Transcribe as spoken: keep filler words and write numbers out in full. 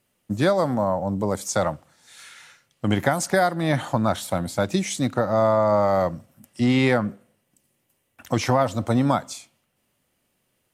делом. Он был офицером американской армии, он наш с вами соотечественник. И очень важно понимать,